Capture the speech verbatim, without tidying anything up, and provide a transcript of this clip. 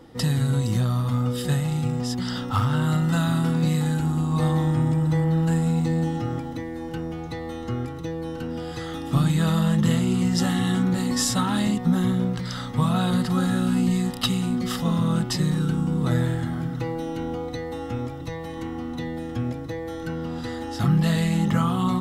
To your face, I love you only. For your days and excitement, what will you keep for to wear? Someday draw